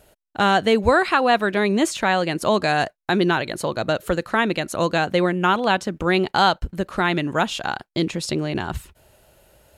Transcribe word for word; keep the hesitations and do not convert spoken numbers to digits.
Uh, they were, however, during this trial against Olga, I mean, not against Olga, but for the crime against Olga, they were not allowed to bring up the crime in Russia, interestingly enough.